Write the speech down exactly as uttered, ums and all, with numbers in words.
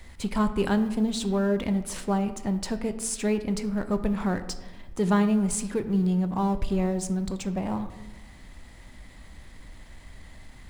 She caught the unfinished word in its flight and took it straight into her open heart, divining the secret meaning of all Pierre's mental travail.